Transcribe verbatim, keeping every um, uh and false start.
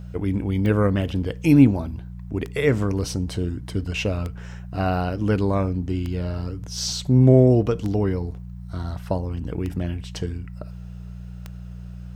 We we never imagined that anyone would ever listen to, to the show, uh, let alone the uh, small but loyal uh, following that we've managed to uh,